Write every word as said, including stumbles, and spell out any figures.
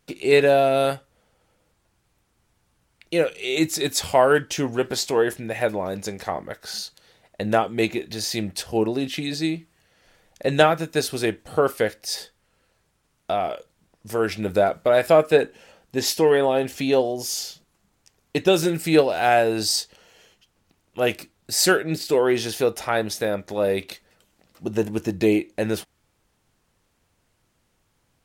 it, uh, you know, it's it's hard to rip a story from the headlines in comics and not make it just seem totally cheesy. And not that this was a perfect uh, version of that, but I thought that this storyline feels, it doesn't feel as, like, certain stories just feel time-stamped, like, with the with the date, and this